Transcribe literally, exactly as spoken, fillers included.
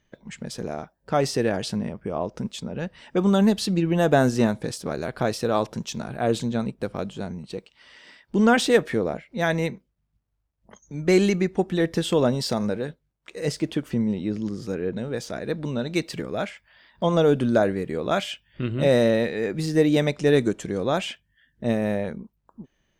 Mesela Kayseri her sene yapıyor Altın Çınar'ı ve bunların hepsi birbirine benzeyen festivaller. Kayseri Altın Çınar, Erzincan ilk defa düzenleyecek. Bunlar şey yapıyorlar, yani belli bir popülaritesi olan insanları, eski Türk filmi yıldızlarını vesaire bunları getiriyorlar. Onlara ödüller veriyorlar. Hı hı. Ee, bizleri yemeklere götürüyorlar. Ee,